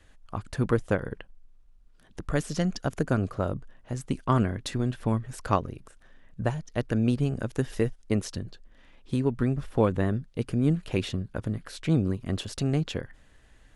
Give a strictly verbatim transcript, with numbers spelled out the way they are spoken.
October third. The president of the Gun Club has the honor to inform his colleagues that at the meeting of the fifth instant, he will bring before them a communication of an extremely interesting nature.